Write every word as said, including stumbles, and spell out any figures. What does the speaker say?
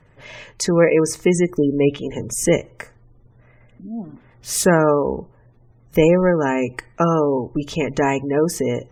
to where it was physically making him sick. Yeah. So they were like, oh, we can't diagnose it